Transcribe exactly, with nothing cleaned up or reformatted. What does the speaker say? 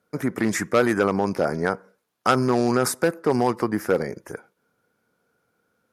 I pianeti principali della montagna hanno un aspetto molto differente.